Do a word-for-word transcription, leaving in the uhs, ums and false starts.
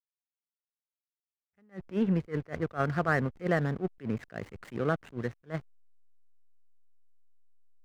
Hän näytti ihmiseltä, joka on havainnut elämän uppiniskaiseksi jo lapsuudesta lähtien.